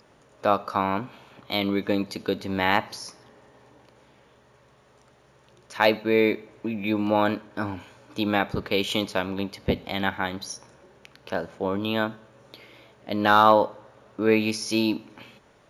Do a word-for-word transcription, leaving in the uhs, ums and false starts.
dot com, and we're going to go to maps, type where you want oh, the map location. So I'm going to put Anaheim, California, and now where you see